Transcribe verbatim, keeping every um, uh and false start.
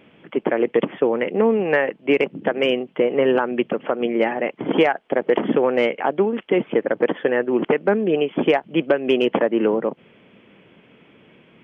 tra le persone, non direttamente nell'ambito familiare, sia tra persone adulte, sia tra persone adulte e bambini, sia di bambini tra di loro.